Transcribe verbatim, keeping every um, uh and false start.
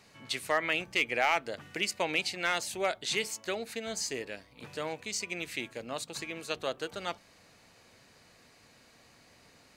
de forma integrada, principalmente na sua gestão financeira. Então, o que significa? Nós conseguimos atuar tanto na